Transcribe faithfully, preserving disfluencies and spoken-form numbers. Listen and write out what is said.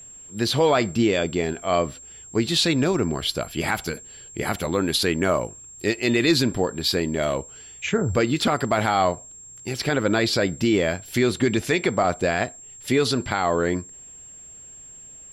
this whole idea again of, well, you just say no to more stuff. You have to, you have to learn to say no. And it is important to say no. Sure. But you talk about how it's kind of a nice idea. Feels good to think about that. Feels empowering.